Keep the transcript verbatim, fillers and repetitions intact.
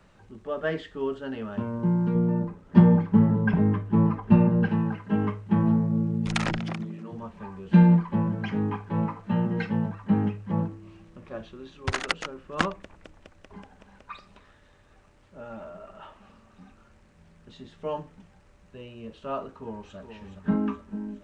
by bass chords anyway. Using all my fingers. Okay, so this is what we've got so far. Uh, this is from the start of the choral section.